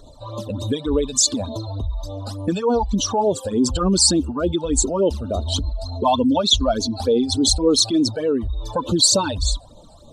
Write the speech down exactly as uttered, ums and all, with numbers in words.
invigorated skin. In the oil control phase, DermaSync regulates oil production, while the moisturizing phase restores skin's barrier for precise,